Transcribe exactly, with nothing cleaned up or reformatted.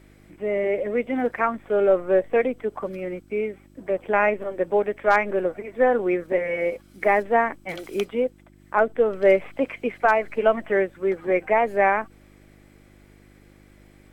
The Regional Council of uh, thirty-two communities that lies on the border triangle of Israel with uh, Gaza and Egypt. Out of uh, sixty-five kilometers with uh, Gaza,